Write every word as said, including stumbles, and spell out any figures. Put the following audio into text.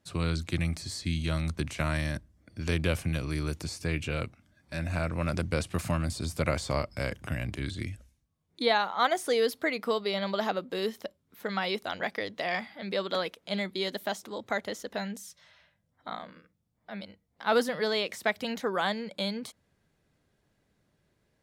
as well as getting to see Young the Giant. They definitely lit the stage up and had one of the best performances that I saw at Grand Doozy. Yeah, honestly, it was pretty cool being able to have a booth for My Youth on Record there and be able to, like, interview the festival participants. Um, I mean, I wasn't really expecting to run into